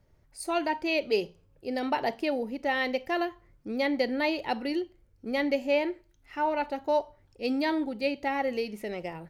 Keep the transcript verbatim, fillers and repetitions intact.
soldateɓe ina mbaɗa kewu hitande kala ñande nayi avril ñande hen hawrata ko e ñalngu jeytare leydi Sénégal